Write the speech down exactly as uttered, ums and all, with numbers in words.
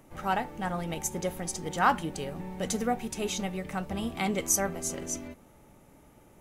Product not only makes the difference to the job you do, but to the reputation of your company and its services.